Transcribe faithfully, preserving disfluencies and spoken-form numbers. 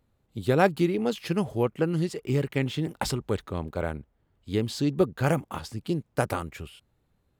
یلاگیری منٛز چھنہٕ ہوٹلن ہنٛز اییر کنڈیشنگ اصل پٲٹھۍ کٲم کران، ییٚمہ سۭتۍ بہٕ گرم آسنہٕ کنۍ تتان چھس۔